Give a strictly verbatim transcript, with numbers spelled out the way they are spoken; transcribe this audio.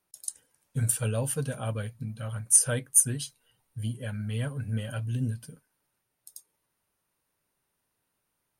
Im Verlaufe der Arbeiten daran zeigt sich, wie er mehr und mehr erblindete.